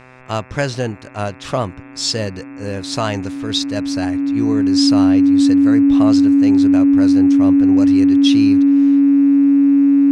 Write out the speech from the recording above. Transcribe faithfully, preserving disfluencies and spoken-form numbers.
uh, President uh, Trump said, uh, signed the First Steps Act. You were at his side. You said very positive things about President Trump and what he had achieved.